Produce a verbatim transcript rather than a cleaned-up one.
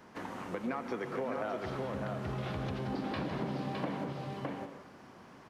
But not to the courthouse. Not to the courthouse.